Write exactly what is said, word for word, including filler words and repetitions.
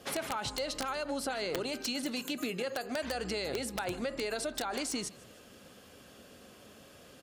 से fastest Hayabusa है और ये चीज विकिपीडिया तक में दर्ज है। इस बाइक में तेरह सौ चालीस सीसी